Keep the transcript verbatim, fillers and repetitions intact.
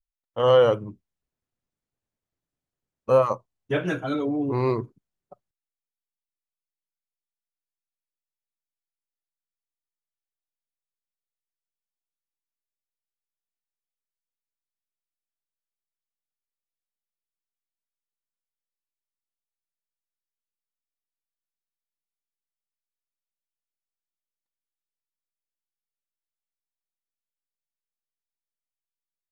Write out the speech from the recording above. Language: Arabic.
اه يا ابني. اه. يا ابن الحلال هو. امم.